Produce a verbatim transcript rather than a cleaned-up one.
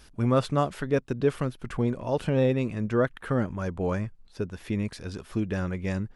"We must not forget the difference between alternating and direct current, my boy," said the Phoenix as it flew down again.